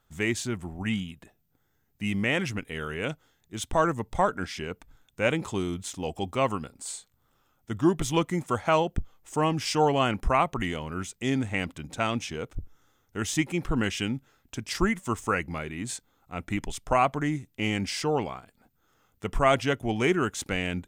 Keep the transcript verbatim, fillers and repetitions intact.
Vassive Reed. The management area is part of a partnership that includes local governments. The group is looking for help from shoreline property owners in Hampton Township. They're seeking permission to treat for Phragmites on people's property and shoreline. The project will later expand